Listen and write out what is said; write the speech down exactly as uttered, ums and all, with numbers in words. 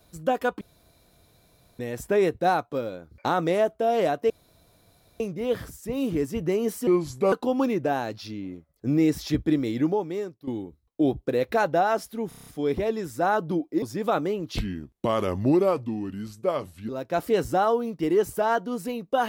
da capital. Nesta etapa, a meta é atender cem residências da comunidade. Neste primeiro momento, o pré-cadastro foi realizado exclusivamente para moradores da Vila Cafezal interessados em participar